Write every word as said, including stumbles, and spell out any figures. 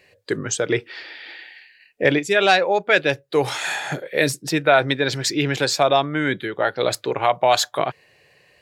Eli, eli siellä ei opetettu sitä, että miten esimerkiksi ihmisille saadaan myytyä kaikenlaista turhaa paskaa.